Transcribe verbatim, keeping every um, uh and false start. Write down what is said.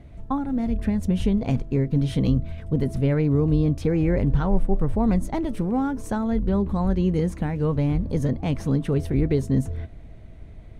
automatic transmission, and air conditioning. With its very roomy interior and powerful performance and its rock-solid build quality, this cargo van is an excellent choice for your business.